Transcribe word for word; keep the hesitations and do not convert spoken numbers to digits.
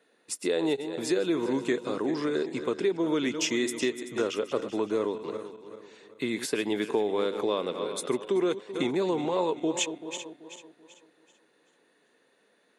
Христиане взяли в руки оружие и потребовали чести даже от благородных. Их средневековая клановая структура имела мало общего